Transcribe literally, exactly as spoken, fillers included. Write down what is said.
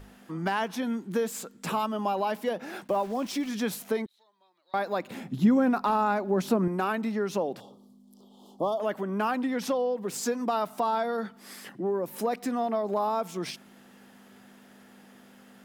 Imagine this time in my life yet, but I want you to just think for a moment, right? Like you and I were some ninety years old. Right? Like we're ninety years old, we're sitting by a fire, we're reflecting on our lives, we're